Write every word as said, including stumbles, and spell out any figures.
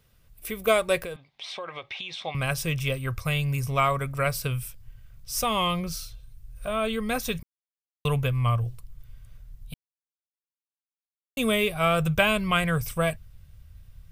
if you've got like a sort of a peaceful message, yet you're playing these loud, aggressive songs, uh, your message is a little bit muddled. Anyway, uh, the band Minor Threat